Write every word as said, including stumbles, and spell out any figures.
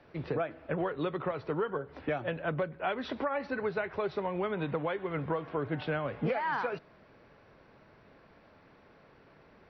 Right. And live across the river. Yeah. And, uh, but I was surprised that it was that close among women that the white women broke for Cuccinelli. Yeah. yeah. So